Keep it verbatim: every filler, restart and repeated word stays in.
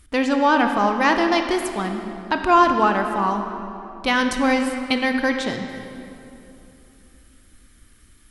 There's a waterfall rather like this one, a broad waterfall, down towards Innerkirchen.